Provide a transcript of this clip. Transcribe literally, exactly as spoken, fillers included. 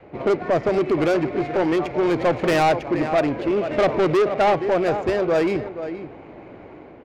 Preocupação muito grande, principalmente com o lençol freático de Parintins, para poder estar fornecendo aí